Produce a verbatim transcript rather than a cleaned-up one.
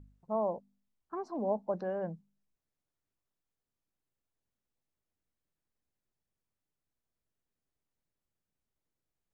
그래서 항상 먹었거든.